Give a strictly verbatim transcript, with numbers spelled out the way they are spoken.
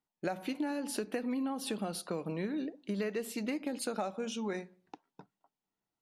La finale se terminant sur un score nul, il est décidé qu'elle sera rejouée.